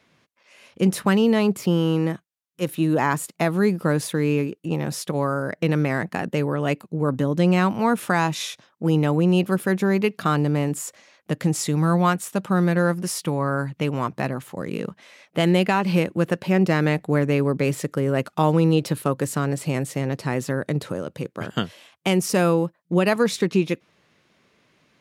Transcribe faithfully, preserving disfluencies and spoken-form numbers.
In twenty nineteen, if you asked every grocery, you know, store in America, they were like, we're building out more fresh. We know we need refrigerated condiments. The consumer wants the perimeter of the store. They want better for you. Then they got hit with a pandemic where they were basically like, all we need to focus on is hand sanitizer and toilet paper. And so whatever strategic